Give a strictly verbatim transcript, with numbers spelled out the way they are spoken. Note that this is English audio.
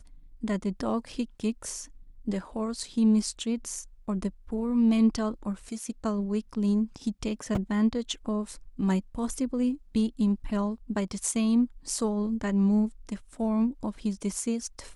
that the dog he kicks, the horse he mistreats, or the poor mental or physical weakling he takes advantage of might possibly be impelled by the same soul that moved the form of his deceased